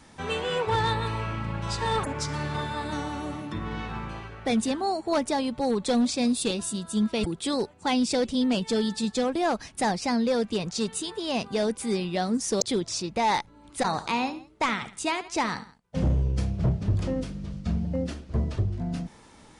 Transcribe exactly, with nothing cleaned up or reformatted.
本节目获教育部终身学习经费补助，欢迎收听每周一至周六早上六点至七点由子荣所主持的早安大家长。